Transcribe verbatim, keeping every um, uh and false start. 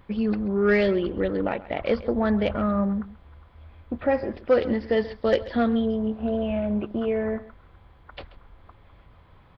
He really, really liked that. It's the one that um you press his foot and it says foot, tummy, hand, ear.